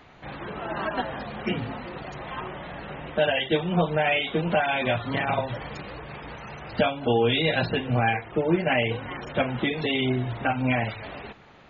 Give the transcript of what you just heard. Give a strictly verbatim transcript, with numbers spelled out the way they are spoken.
Thưa đại chúng, hôm nay chúng ta gặp nhau trong buổi sinh hoạt cuối này trong chuyến đi năm ngày.